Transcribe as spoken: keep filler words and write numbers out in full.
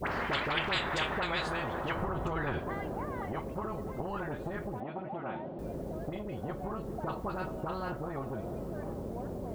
ఎప్పుడు చూడలేదు. ఎప్పుడు బోలెడు సేపు ఎదురు చూడాలి. దీన్ని ఎప్పుడు తప్పగా చల్లారిపోయి ఉంటుంది.